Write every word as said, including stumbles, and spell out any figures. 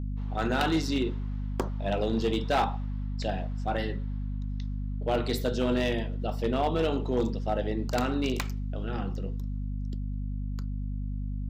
analisi è la longevità, cioè fare qualche stagione da fenomeno è un conto, fare venti anni è un altro.